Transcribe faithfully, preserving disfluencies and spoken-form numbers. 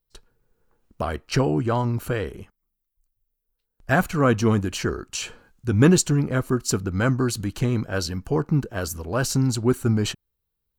by Cho Yong Fei. After I joined the church, the ministering efforts of the members became as important as the lessons with the mission.